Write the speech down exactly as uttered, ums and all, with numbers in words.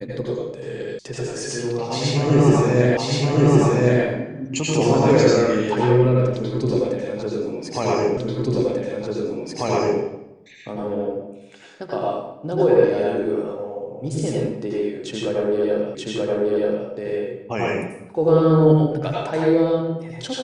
ネットとかって手差しするのが心配ですね。心配ですね。ちょっとわかんないですけど、対応なんてどういうことだみたいな感じだと思うんですけど、どういうことだみたいな感じだと思うんですけど、あの、なんか、名古屋にある、あの、味仙っていう中華料理屋が、中華料理屋があって、ここが、あの、なんか台湾、ちょっ